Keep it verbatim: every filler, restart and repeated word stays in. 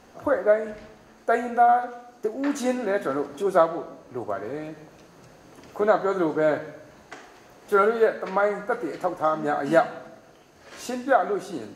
ဖွဲ့တိုင်းတိုင်းသားတူးချင်းလည်းကျွန်တော်တို့စူးစမ်းဖို့လိုပါတယ်ခုနပြောသလိုပဲကျွန်တော်တို့ရဲ့တမိုင်းတက်တဲ့အထောက်အထားများအရာရှင်းပြလို့ရှိရင်